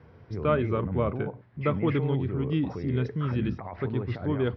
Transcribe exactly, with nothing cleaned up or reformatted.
и зарплаты. Доходы многих людей сильно снизились. В таких условиях